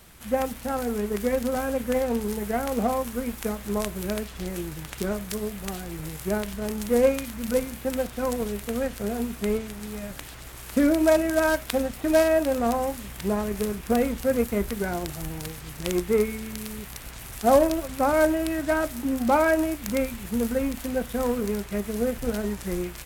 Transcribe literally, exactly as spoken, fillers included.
Dumped Sullivan, the grizzle on the ground, and the groundhog greased up Malton Hutchins. Double barn, job undig, the bleed to my soul is the whistling pig. Too many rocks and it's too many logs. Not a good place for to catch a groundhog, baby. Oh, Barney, you got Barney digs, and the bleed to my soul, you'll catch a whistling pig.